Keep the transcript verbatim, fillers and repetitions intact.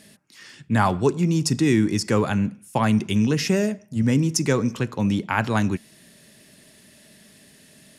Now, what you need to do is go and find English here. You may need to go and click on the Add Language